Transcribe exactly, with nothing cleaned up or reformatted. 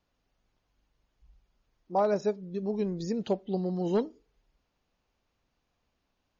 Maalesef bugün bizim toplumumuzun